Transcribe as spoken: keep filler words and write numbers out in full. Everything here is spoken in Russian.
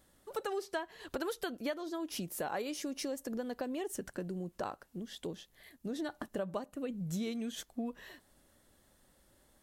Потому что, потому что я должна учиться. А я еще училась тогда на коммерции. Так я думаю, так, ну что ж, нужно отрабатывать денежку.